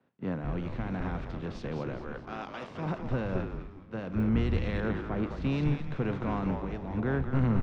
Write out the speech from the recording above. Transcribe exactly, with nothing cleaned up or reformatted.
you know, you kind of have to just say whatever. Uh, I thought the the mid-air fight scene could have gone way longer. Mm-hmm.